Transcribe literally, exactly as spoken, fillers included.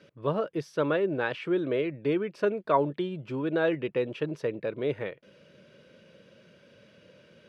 वह इस समय नैशविल में Davidson county juvenile detention centre में है।